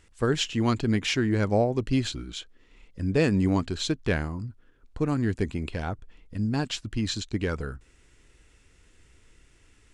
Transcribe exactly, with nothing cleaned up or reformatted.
First, you want to make sure you have all the pieces, and then you want to sit down, put on your thinking cap, and match the pieces together.